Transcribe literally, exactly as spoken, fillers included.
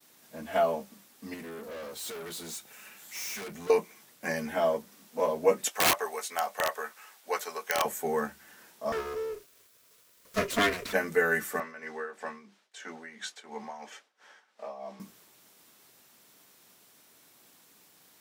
and how meter uh, services should look, and how uh, what's proper, what's not proper, what to look out for. Uh, the training can vary from anywhere from two weeks to a month. Um,